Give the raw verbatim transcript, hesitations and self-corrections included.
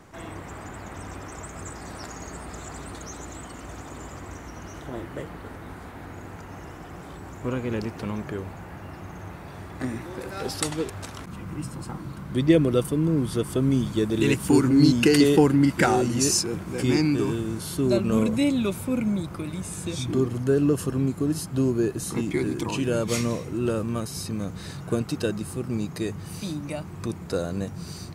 Ora che l'hai detto non più. Eh, sto Cristo santo. Vediamo la famosa famiglia delle, delle formiche, formiche formicalis che eh, sono dal bordello formicolis. Sì. Bordello formicolis dove si eh, giravano la massima quantità di formiche Figa. puttane.